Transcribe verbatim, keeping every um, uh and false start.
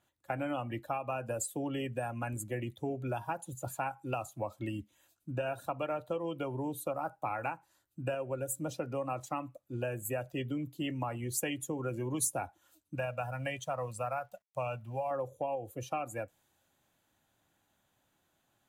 کنن امریکا به د سولې د منځګړیتوب له هڅو څخه لاس واخلي. د خبرو اترو د ورو سرعت په اړه د ولسمشر ډونالد ټرمپ له زیاتېدونکو مایوسۍ څو ورځې وروسته د بهرنی چارو وزارت په دواړو خواو فشار زیات